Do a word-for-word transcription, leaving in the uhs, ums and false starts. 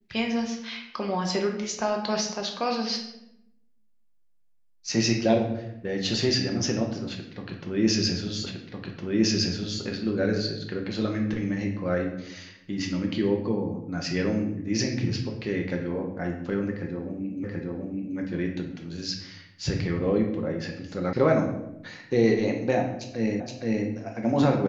¿Piensas como hacer un listado de todas estas cosas? Sí, sí, claro. De hecho, sí, se llaman cenotes, lo, lo que tú dices, esos, lo que tú dices, esos, esos lugares, es- creo que solamente en México hay, y si no me equivoco, nacieron, dicen que es porque cayó, ahí fue donde cayó un, cayó un meteorito, entonces se quebró y por ahí se filtró la. Pero bueno, eh, eh, vea, eh, eh, hagamos algo.